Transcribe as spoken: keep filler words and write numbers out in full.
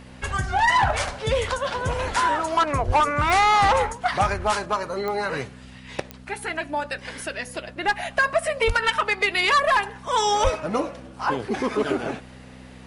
Tulungan mo kami! Bakit, bakit, bakit? Ano nangyari? Kasi nag-motel kami sa restaurant nila, tapos hindi man lang kami binayaran. Oh. Ano?